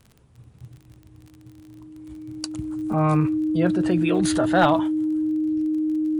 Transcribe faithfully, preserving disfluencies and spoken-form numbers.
Um, you have to take the old stuff out.